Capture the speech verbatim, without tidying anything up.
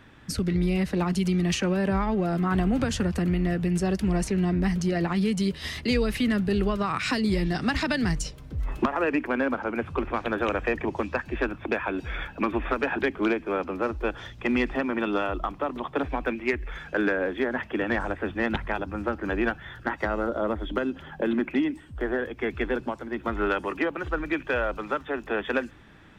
منسوب المياه في العديد من الشوارع. ومعنا مباشرة من بنزرت مراسلنا مهدي العيادي ليوافينا بالوضع حاليا. مرحبا مهدي. مرحبا بك منال، مرحبا بالناس الكل سمعتنا جوهره فهم. كما كنت تحكي شهدت صباح منذ الصباح الباكر ولايه بنزرت كميات هامه من الامطار بمختلف معتمديات الجهه. نحكي لهنا على سجنان، نحكي على بنزرت المدينه، نحكي على راس جبل المثلين، كذلك معتمديه منزل بورقيبه. بالنسبه لمدينه بنزرت شهدت شلال